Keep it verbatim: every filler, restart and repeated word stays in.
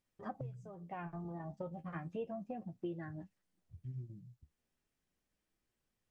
ถ้าเป็นโซนกลางเมืองโซนสถานที่ท่องเที่ยวของปีนังอะอืม